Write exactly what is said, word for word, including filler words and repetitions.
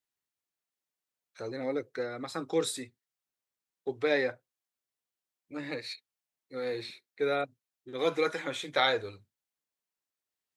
خلّيني أقول لك مثلًا كرسي، كوباية. ماشي، ماشي، كده لغاية دلوقتي إحنا ماشيين تعادل.